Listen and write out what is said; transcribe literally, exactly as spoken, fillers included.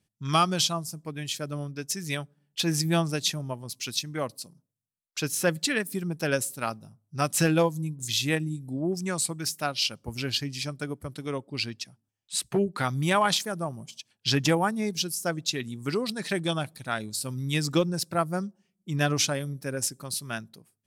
mamy szansę podjąć świadomą decyzję, czy związać się umową z przedsiębiorcą. Przedstawiciele firmy Telestrada na celownik wzięli głównie osoby starsze, powyżej sześćdziesiątego piątego roku życia. Spółka miała świadomość, że działania jej przedstawicieli w różnych regionach kraju są niezgodne z prawem i naruszają interesy konsumentów.